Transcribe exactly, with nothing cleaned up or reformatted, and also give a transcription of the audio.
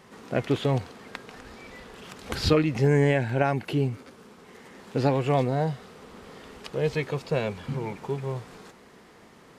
Tak, tu są solidnie ramki założone. No i tylko w tym rurku, bo